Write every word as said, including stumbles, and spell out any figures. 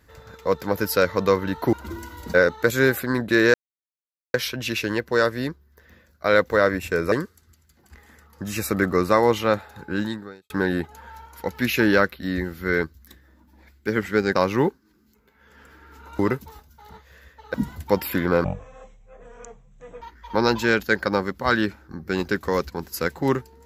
o tematyce hodowli kół. Pierwszy filmik jeszcze dzisiaj się nie pojawi, ale pojawi się za nim. Dzisiaj sobie go założę. Link będziecie mieli w opisie, jak i w pierwszym komentarzu pod filmem. Mam nadzieję, że ten kanał wypali, by nie tylko o tematyce kur.